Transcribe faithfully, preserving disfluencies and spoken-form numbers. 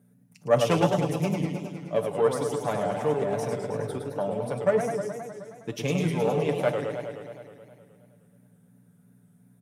Russia will continue, of course, to supply natural gas in accordance with volumes and prices. The changes will only affect